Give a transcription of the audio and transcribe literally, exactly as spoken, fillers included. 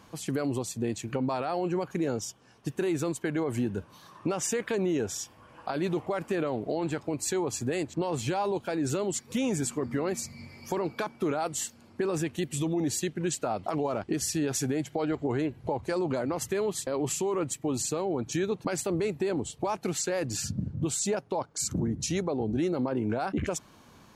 Nós tivemos um acidente em Cambará, onde uma criança de três anos perdeu a vida. Nas cercanias ali do quarteirão onde aconteceu o acidente, nós já localizamos quinze escorpiões, foram capturados pelas equipes do município e do estado. Agora, esse acidente pode ocorrer em qualquer lugar. Nós temos é, o soro à disposição, o antídoto, mas também temos quatro sedes do Ciatox, Curitiba, Londrina, Maringá e Cascavel.